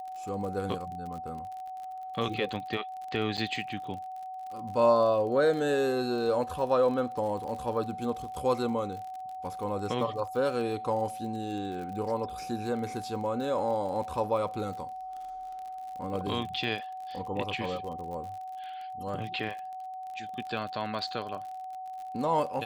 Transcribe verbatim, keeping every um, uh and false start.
Je suis en ma dernière année maintenant. Ok, donc t'es, t'es aux études du coup. Bah ouais, mais on travaille en même temps. On travaille depuis notre troisième année. Parce qu'on a des Ok. stages à faire et quand on finit durant notre sixième et septième année, on, on travaille à plein temps. On a des, Ok. Et on commence à tu travailler à plein temps, voilà. Ouais. Ok. Du coup, t'es en, t'es en master là. Non, en,